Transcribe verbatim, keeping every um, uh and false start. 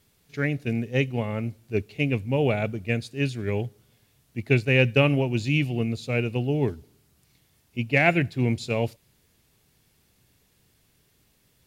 strengthened Eglon, the king of Moab, against Israel, because they had done what was evil in the sight of the Lord. He gathered to himself